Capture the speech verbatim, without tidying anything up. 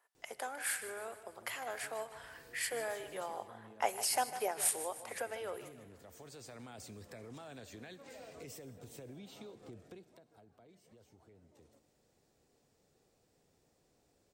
哎，当时我们看的时候是有，哎，像蝙蝠，它专门有一。